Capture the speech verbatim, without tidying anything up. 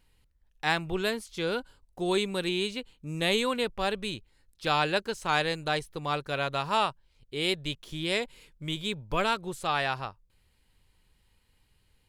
Ambulance च कोई मरीज नेईं होने पर बी चालक सायरन दा इस्तेमाल करा दा हा, एह् दिक्खियै मिगी बड़ा गुस्सा आया हा।